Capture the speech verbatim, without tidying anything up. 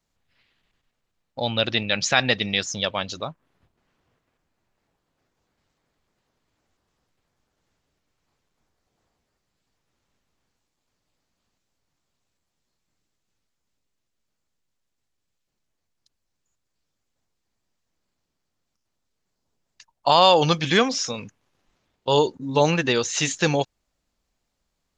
Onları dinliyorum. Sen ne dinliyorsun yabancıda? Aa, onu biliyor musun? O Lonely Day, o System of